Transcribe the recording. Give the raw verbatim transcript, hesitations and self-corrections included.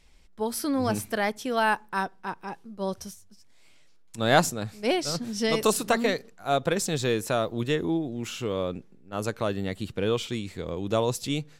posunula, mm-hmm. stratila a, a, a bolo to... No jasné. Vieš, no, že... no to sú také, presne, že sa udejú už na základe nejakých predošlých udalostí,